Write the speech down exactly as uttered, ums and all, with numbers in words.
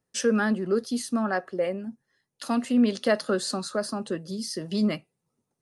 Chemin du Lotissement La Plaine, trente-huit mille quatre cent soixante-dix Vinay